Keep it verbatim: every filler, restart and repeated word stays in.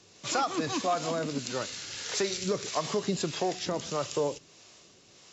What's up? They're sliding all over the joint. See, look, I'm cooking some pork chops and I thought,